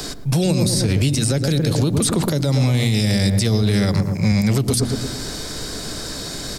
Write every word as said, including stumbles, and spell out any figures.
бонусы в виде закрытых выпусков, когда мы делали выпуск